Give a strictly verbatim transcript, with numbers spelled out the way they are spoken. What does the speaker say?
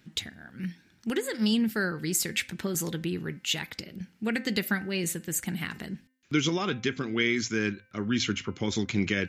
term. What does it mean for a research proposal to be rejected? What are the different ways that this can happen? There's a lot of different ways that a research proposal can get